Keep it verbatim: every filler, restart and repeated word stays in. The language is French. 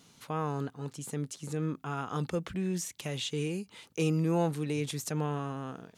un antisémitisme euh, un peu plus caché. Et nous, on voulait justement